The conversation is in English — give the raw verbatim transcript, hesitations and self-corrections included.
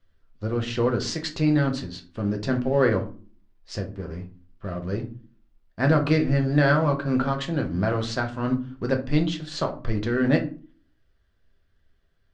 "Little short of sixteen ounces from the Temporal," said Billy, proudly. "And I'll give him now a concoction of meadow saffron with a pinch of saltpetre in it."